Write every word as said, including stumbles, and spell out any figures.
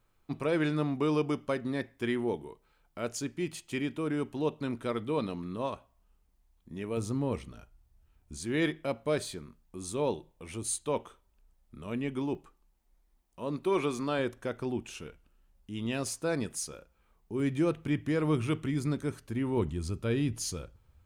Правильным было бы поднять тревогу, оцепить территорию плотным кордоном, но невозможно. Зверь опасен, зол, жесток, но не глуп. Он тоже знает, как лучше, и не останется, уйдет при первых же признаках тревоги, затаится,